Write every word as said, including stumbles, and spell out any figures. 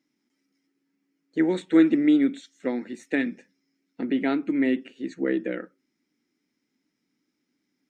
He was twenty minutes from his tent, and began to make his way there.